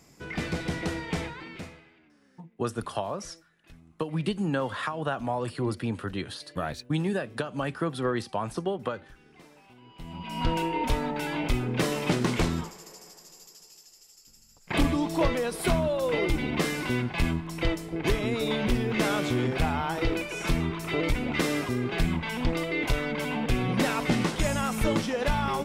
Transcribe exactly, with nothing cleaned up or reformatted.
was the cause, but we didn't know how that molecule was being produced. Right. We knew that gut microbes were responsible, but tudo começou em Minas Gerais, na pequena São Geral.